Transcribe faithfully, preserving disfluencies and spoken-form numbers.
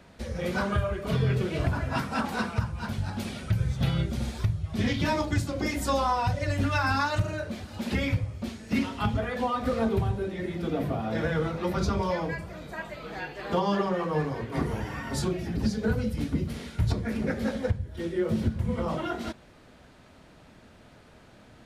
E non me lo ricordo il tuo. Dedichiamo questo pezzo a Eleanor che di... avremo anche una domanda di rito da fare. Eh, lo facciamo. No, no, no, no, no, no, no. Sono tipi, sembrano i tipi. Che Dio. No.